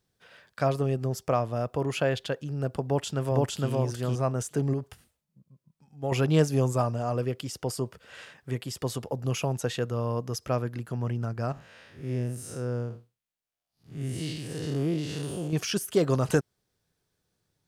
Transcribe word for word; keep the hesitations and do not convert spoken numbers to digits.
każdą jedną sprawę, porusza jeszcze inne poboczne wątki, boczne wątki związane z tym lub może nie związane, ale w jakiś sposób, w jakiś sposób odnoszące się do, do sprawy Glico Morinaga. Więc nie wszystkiego na ten